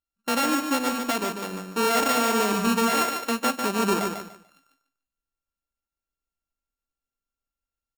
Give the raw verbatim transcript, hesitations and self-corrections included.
Erabiltzen ari zareten U R L bidea ez da segurua.